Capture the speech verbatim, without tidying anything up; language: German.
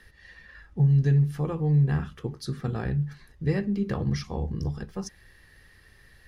Um den Forderungen Nachdruck zu verleihen, werden die Daumenschrauben noch etwas